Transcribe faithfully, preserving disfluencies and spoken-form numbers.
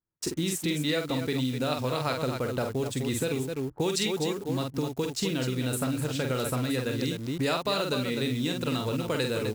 East India ಕಂಪನಿಯಿಂದ ಹೊರಹಾಕಲ್ಪಟ್ಟ ಪೋರ್ಚುಗೀಸರು ಕೋಜಿಕೋಡ್ ಮತ್ತು ಕೊಚ್ಚಿ ನಡುವಿನ ಸಂಘರ್ಷಗಳ ಸಮಯದಲ್ಲಿ ವ್ಯಾಪಾರದ ಮೇಲೆ ನಿಯಂತ್ರಣವನ್ನು ಪಡೆದರು.